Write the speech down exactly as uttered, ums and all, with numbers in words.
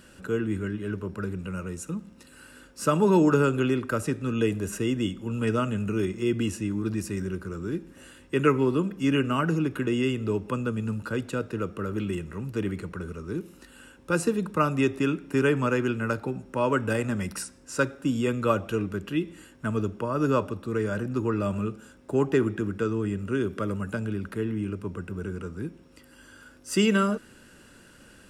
கேள்விகள் எழுப்பப்படுகின்றன ரைசல். சமூக ஊடகங்களில் கசித்துள்ள இந்த செய்தி உண்மைதான் என்று ஏபிசி உறுதி செய்திருக்கிறது. என்றபோதும் இரு நாடுகளுக்கிடையே இந்த ஒப்பந்தம் இன்னும் கைச்சாத்திடப்படவில்லை என்றும் தெரிவிக்கப்படுகிறது. பசிபிக் பிராந்தியத்தில் திரைமறைவில் நடக்கும் பவர் டைனமிக்ஸ் சக்தி இயங்காற்றல் பற்றி நமது பாதுகாப்புத்துறை அறிந்து கொள்ளாமல் கோட்டை விட்டு விட்டதோ என்று பல மட்டங்களில் கேள்வி எழுப்பப்பட்டு வருகிறது. சீனா